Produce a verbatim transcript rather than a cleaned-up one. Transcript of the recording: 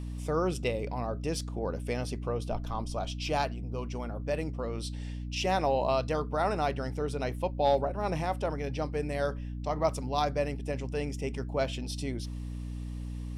Thursday on our Discord at fantasypros.com slash chat. You can go join our Betting Pros channel. Uh, Derek Brown and I, during Thursday Night Football, right around the halftime, we're going to jump in there, talk about some live betting potential things, take your questions too.